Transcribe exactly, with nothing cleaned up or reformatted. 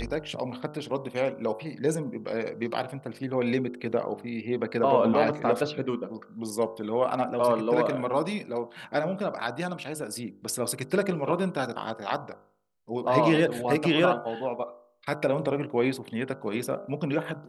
اديتكش أو ما خدتش رد فعل، لو في لازم بيبقى بيبقى عارف أنت في اللي هو الlimit كده أو في هيبة كده آه، برضه اللي هو ما معاك، اللي هو تتعداش حدودك. بالضبط، اللي هو أنا لو آه، اللي سكت لك هو المرّة دي لو أنا ممكن أبقى أعدّيها أنا مش عايز أذيك، بس لو سكت لك المرّة دي أنت هتت هتتعدّى، وهييجي آه، غير هييجي وهتاخد على غيرك الموضوع بقى. حتى لو أنت راجل كويس وفي نيتك كويسة، ممكن ييجي حد